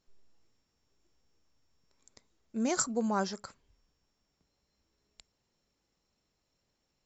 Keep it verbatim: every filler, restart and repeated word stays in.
мех бумажек